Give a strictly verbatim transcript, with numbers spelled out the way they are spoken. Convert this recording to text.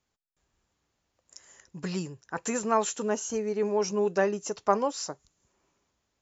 блин а ты знал что на севере можно удалить от поноса